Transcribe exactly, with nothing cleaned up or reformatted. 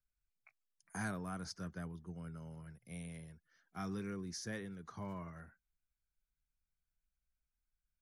I had a lot of stuff that was going on, and I literally sat in the car